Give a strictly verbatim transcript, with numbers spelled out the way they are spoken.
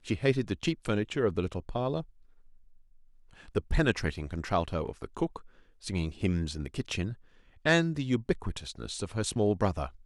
She hated the cheap furniture of the little parlour, the penetrating contralto of the cook, singing hymns in the kitchen, and the ubiquitousness of her small brother,